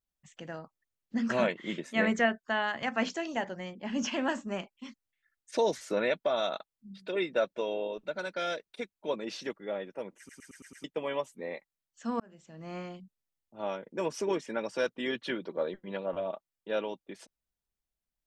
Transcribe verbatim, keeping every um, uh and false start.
ですけど、なんか、はい、いいですね。やめちゃった。やっぱ一人だとね、やめちゃいますね。そうっすよね。やっぱ、うん。一人だと、なかなか結構な意志力がないと多分続いと思いますね。そうですよね。はい。でもすごいですね。なんかそうやって YouTube とかで見ながらやろうっていう